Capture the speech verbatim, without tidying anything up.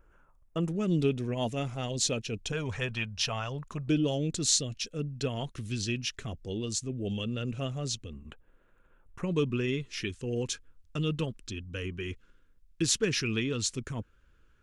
and wondered rather how such a tow-headed child could belong to such a dark-visaged couple as the woman and her husband. Probably, she thought, an adopted baby, especially as the couple